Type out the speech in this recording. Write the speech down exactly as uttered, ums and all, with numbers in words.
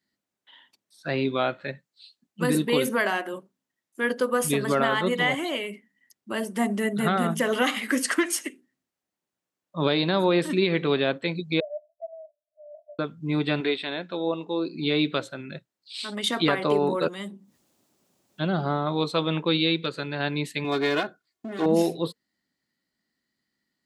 सही बात है। बस बेस बिल्कुल। बढ़ा दो, फिर तो बस बेस समझ में बढ़ा आ दो नहीं रहा तो है। बस धन धन धन धन हाँ, चल रहा है कुछ कुछ। वही ना, वो इसलिए हिट हो जाते हैं क्योंकि मतलब न्यू जनरेशन है तो वो उनको यही पसंद है। हमेशा या तो पार्टी मोड में। है ना, हाँ वो सब उनको यही पसंद है, हनी सिंह वगैरह। तो हम्म। उस